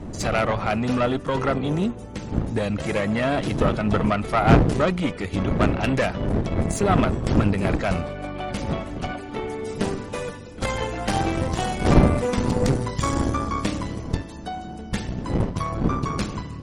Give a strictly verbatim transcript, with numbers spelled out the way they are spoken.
secara rohani melalui program ini, dan kiranya itu akan bermanfaat bagi kehidupan Anda. Selamat mendengarkan.